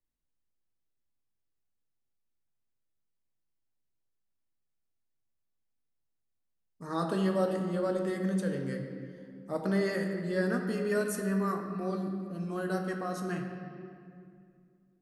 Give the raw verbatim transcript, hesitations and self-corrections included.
हाँ तो ये वाली ये वाली देखने चलेंगे। अपने ये ये है ना पीवीआर सिनेमा मॉल, नोएडा के पास में।